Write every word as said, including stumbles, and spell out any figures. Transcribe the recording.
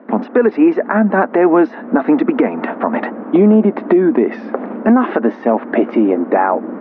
responsibilities and that there was nothing to be gained from it. You needed to do this. Enough of the self-pity and doubt.